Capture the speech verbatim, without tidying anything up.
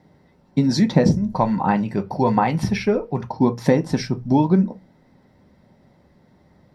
In Südhessen kommen einige kurmainzische und kurpfälzische Burgen